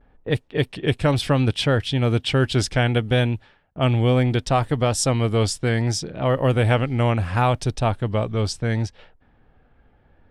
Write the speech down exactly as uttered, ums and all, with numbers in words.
it, it, it comes from the church. You know, the church has kind of been unwilling to talk about some of those things, or, or they haven't known how to talk about those things.